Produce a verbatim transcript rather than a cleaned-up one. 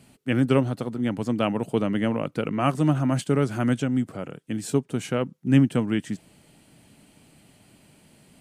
یعنی دارم حتی میگم بازم در مورد خودم بگم راحت‌تر، مغز من همش داره از همه جا میپره، یعنی صبح تا شب نمیتونم روی چیز